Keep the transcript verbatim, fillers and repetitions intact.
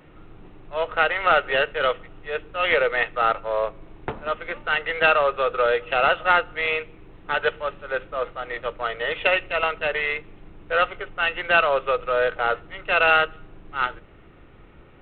آخرین وضعیت ترافیکی سایر محورها: ترافیک سنگین در آزادراه کرج قزوین، حد فاصله ساسانی تا پایینه شهید کلانتری، ترافیک سنگین در آزادراه قزوین کرج،